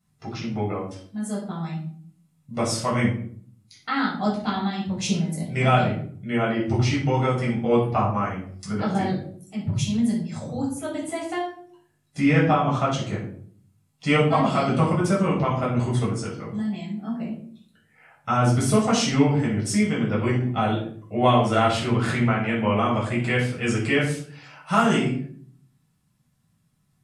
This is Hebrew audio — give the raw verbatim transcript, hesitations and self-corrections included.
פוגשים בו גם. מה זה עוד פעמיים? בספרים. אה, עוד פעמיים פוגשים את זה. נראה לי, נראה לי, פוגשים בוגרטים עוד פעמיים. אבל הם פוגשים את זה מחוץ לבית ספר? תהיה פעם אחת שכן. תהיה עוד פעם אחת בתוך הבית ספר, או פעם אחת מחוץ לבית ספר. מעניין, אוקיי. אז בסוף השיעור הם יוצאים ומדברים על, וואו, זה היה השיעור הכי מעניין בעולם, והכי כיף, איזה כיף. הארי